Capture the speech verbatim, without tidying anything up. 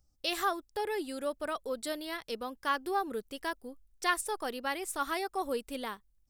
ଏହା ଉତ୍ତର ୟୁରୋପର ଓଜନିଆ ଏବଂ କାଦୁଆ ମୃତ୍ତିକାକୁ ଚାଷ କରିବାରେ ସହାୟକ ହୋଇଥିଲା ।